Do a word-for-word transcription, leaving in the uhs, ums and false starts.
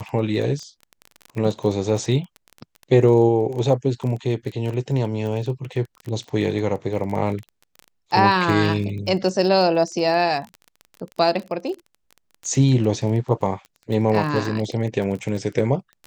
manualidades, con las cosas así. Pero, o sea, pues como que de pequeño le tenía miedo a eso porque las podía llegar a pegar mal, como Ah, que entonces lo, lo hacía tus padres por ti. sí, lo hacía mi papá. Mi mamá pues Ah, no se metía mucho en ese tema,